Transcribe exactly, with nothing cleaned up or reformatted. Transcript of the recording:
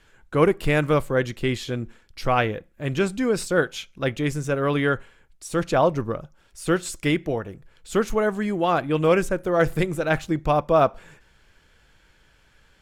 Go to Canva for Education, try it, and just do a search. Like Jason said earlier, search algebra, search skateboarding, search whatever you want. You'll notice that there are things that actually pop up.